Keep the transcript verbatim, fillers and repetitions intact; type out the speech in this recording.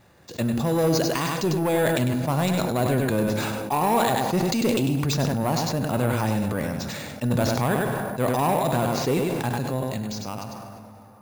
and polos, activewear, and fine leather goods, all at fifty to eighty percent less than other high-end brands. And the best part? They're all about safe, ethical, and responsible.